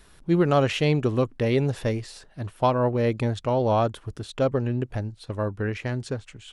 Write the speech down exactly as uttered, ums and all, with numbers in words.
We were not ashamed to look day in the face, and fought our way against all odds with the stubborn independence of our British ancestors.